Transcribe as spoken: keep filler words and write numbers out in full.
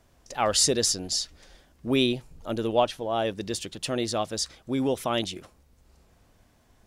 our citizens, we, under the watchful eye of the District Attorney's Office, we will find you.